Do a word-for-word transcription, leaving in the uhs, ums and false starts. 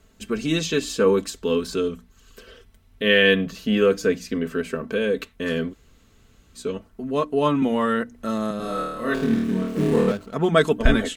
but he is just so explosive. And he looks like he's going to be a first-round pick. And so what? One more. Uh, how about Michael Penix